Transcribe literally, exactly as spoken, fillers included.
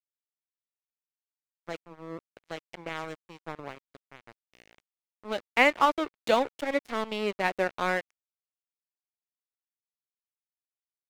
like like analyses on white supremacy. And also, don't try to tell me that there aren't